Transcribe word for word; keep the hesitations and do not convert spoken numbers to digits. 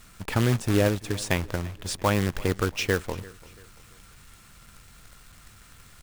I come into the editor's sanctum, displaying the paper cheerfully.